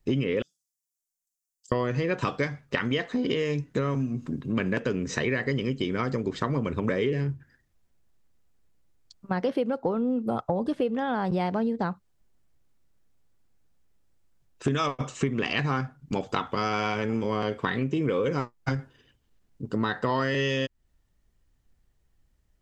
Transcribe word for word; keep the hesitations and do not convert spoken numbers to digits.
ý nghĩa lắm. Coi thấy nó thật á, cảm giác thấy có, mình đã từng xảy ra cái những cái chuyện đó trong cuộc sống mà mình không để ý đó. Mà cái phim đó của ủa cái phim đó là dài bao nhiêu tập? Phim đó phim lẻ thôi, một tập uh, khoảng tiếng rưỡi thôi, mà coi